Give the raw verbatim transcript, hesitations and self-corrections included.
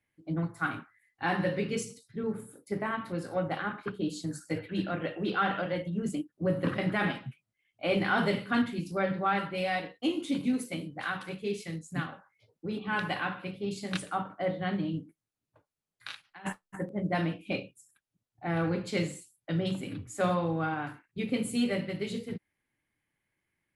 in no time. And the biggest proof to that was all the applications that we are, we are already using with the pandemic. In other countries worldwide, they are introducing the applications now. We have the applications up and running as the pandemic hit, uh, which is amazing. So uh, you can see that the digital